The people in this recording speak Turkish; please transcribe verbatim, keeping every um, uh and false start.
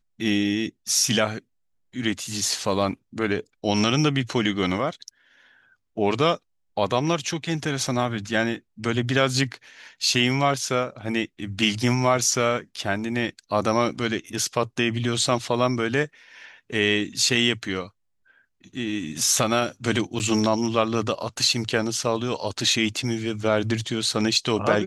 e, silah üreticisi falan, böyle onların da bir poligonu var. Orada adamlar çok enteresan abi. Yani böyle birazcık şeyin varsa, hani bilgin varsa, kendini adama böyle ispatlayabiliyorsan falan, böyle e, şey yapıyor. E, sana böyle uzun namlularla da atış imkanı sağlıyor. Atış eğitimi ve verdirtiyor sana, işte o Abi